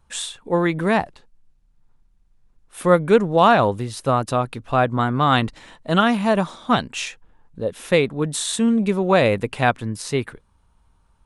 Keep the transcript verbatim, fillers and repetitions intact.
or regret. For a good while these thoughts occupied my mind, and I had a hunch that fate would soon give away the captain's secret.